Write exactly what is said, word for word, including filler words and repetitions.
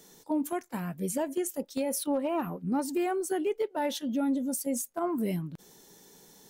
confortáveis. A vista aqui é surreal. Nós viemos ali debaixo de onde vocês estão vendo.